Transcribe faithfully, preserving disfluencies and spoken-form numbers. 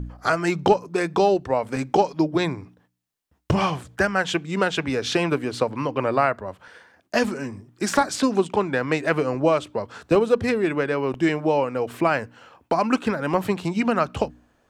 And they got their goal, bruv. They got the win. Bruv, that man should, you man should be ashamed of yourself. I'm not going to lie, bruv. Everton, it's like Silva's gone there and made Everton worse, bruv. There was a period where they were doing well and they were flying. But I'm looking at them, I'm thinking, you men are top